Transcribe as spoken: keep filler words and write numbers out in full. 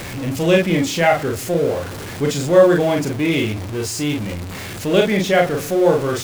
in Philippians chapter four, which is where we're going to be this evening. Philippians chapter four, verse